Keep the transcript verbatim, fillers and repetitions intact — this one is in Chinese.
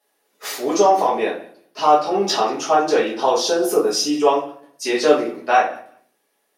服装方面，他通常穿着一套深色的西装，结着领带。